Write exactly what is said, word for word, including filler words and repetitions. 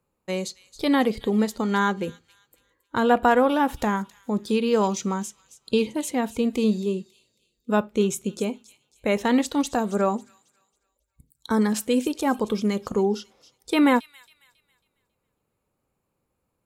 και να ριχτούμε στον Άδη. Αλλά παρόλα αυτά, ο Κύριος μας ήρθε σε αυτήν τη γη, βαπτίστηκε, πέθανε στον Σταυρό, αναστήθηκε από τους νεκρούς και με